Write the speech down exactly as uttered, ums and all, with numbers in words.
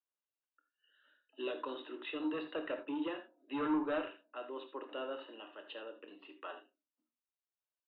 La construcción de esta capilla dio lugar a dos portadas en la fachada principal.